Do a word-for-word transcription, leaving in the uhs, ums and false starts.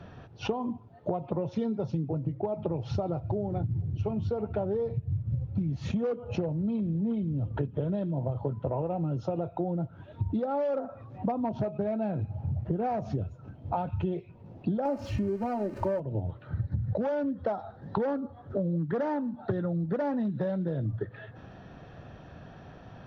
Son cuatrocientas cincuenta y cuatro salas cunas, son cerca de dieciocho mil niños que tenemos bajo el programa de salas cunas, y ahora vamos a tener, gracias a que la ciudad de Córdoba cuenta con un gran, pero un gran intendente,